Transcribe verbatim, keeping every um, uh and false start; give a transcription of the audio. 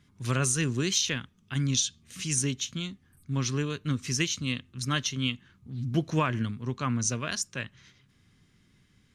в рази вища, аніж фізичні, можливо, ну, фізичні в значенні в буквальному руками завести